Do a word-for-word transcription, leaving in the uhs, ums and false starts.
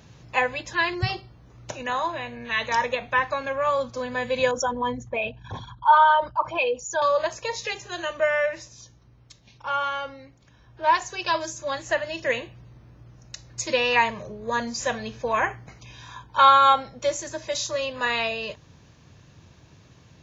every time they, you know, and I gotta get back on the roll of doing my videos on Wednesday. Um, okay, so let's get straight to the numbers. Um, last week I was one seventy-three. Today I'm one seventy-four. Um, this is officially my